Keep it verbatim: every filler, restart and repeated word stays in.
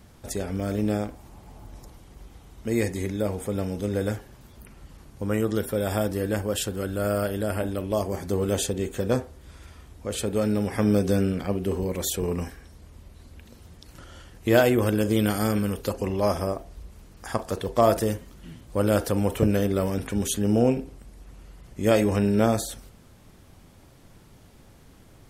أعمالنا من يهده الله فلا مضل له ومن يضلل فلا هادي له، وأشهد أن لا إله إلا الله وحده لا شريك له، وأشهد أن محمدا عبده ورسوله. يا أيها الذين آمنوا اتقوا الله حق تقاته ولا تموتن إلا وأنتم مسلمون. يا أيها الناس